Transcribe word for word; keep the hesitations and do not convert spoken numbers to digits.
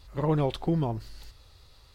Ronald Koeman